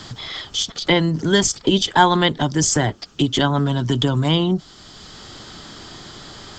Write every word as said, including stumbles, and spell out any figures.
and list each element of the set, each element of the domain,